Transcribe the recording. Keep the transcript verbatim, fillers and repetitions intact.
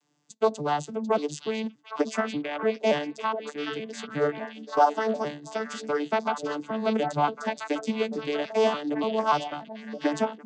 Built to last with a rugged screen, quick charging battery, and tablet creating superior gaming. Qualifying plans start just thirty-five bucks a month for unlimited talk, text, fifteen gigs of data, and a mobile hotspot. Good talk.